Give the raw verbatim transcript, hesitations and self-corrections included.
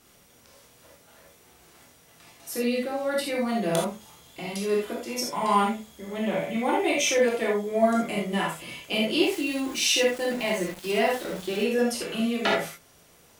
So you go over to your window and you would put these on your window. And you want to make sure that they're warm enough. And if you ship them as a gift or gave them to any of your